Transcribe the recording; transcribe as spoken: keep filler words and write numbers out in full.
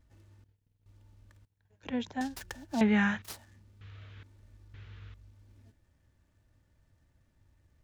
гражданская авиация